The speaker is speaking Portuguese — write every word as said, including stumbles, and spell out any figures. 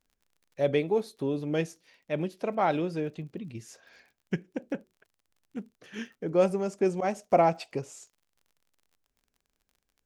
É bem gostoso, mas é muito trabalhoso, aí eu tenho preguiça. Eu gosto de umas coisas mais práticas.